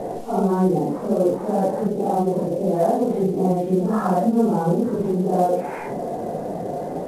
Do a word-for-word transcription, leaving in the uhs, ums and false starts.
ammonia. So it's uh, puts out of the air, which is managing the heart and the lungs, which is uh,